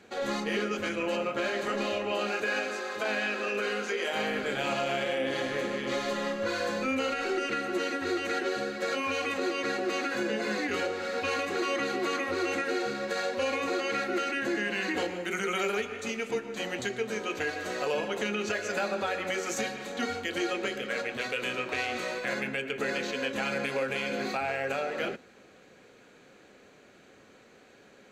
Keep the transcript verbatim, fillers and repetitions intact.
Hear the fiddle wanna beg for more, wanna dance, man, Louisiana night. eighteen or fourteen, we took a little trip along McConnell Jackson down the mighty Mississippi. Took a little bacon and we took a little bean, and we met the British in the town of New Orleans. We fired our gun.